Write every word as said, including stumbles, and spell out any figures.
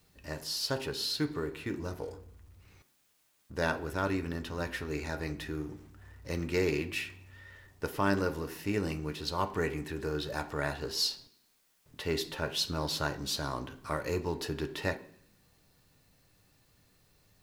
at such a super acute level that without even intellectually having to engage, the fine level of feeling which is operating through those apparatus, taste, touch, smell, sight, and sound, are able to detect